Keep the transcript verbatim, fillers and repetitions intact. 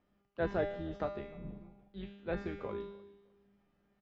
S I P starting if let's say you got it